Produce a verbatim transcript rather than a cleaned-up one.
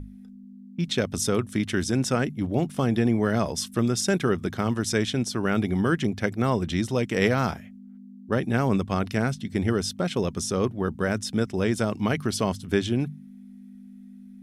Each episode features insight you won't find anywhere else from the center of the conversation surrounding emerging technologies like A I. Right now in the podcast, you can hear a special episode where Brad Smith lays out Microsoft's vision